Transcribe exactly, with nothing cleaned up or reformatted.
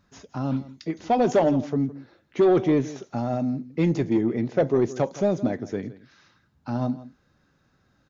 Um, it follows on from George's um, interview in February's Top Sales magazine. Um,